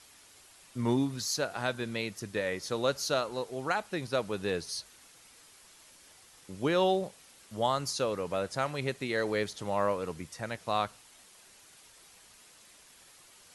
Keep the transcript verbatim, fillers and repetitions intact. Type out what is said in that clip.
moves have been made today. So let's uh, we'll wrap things up with this. Will Juan Soto, by the time we hit the airwaves tomorrow, it'll be ten o'clock.